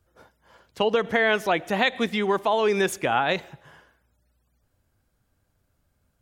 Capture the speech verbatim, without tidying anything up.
told their parents, like, to heck with you, we're following this guy.